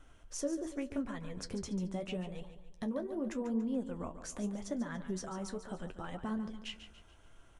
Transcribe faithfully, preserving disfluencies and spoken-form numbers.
So the three companions continued their journey, and when they were drawing near the rocks they met a man whose eyes were covered by a bandage.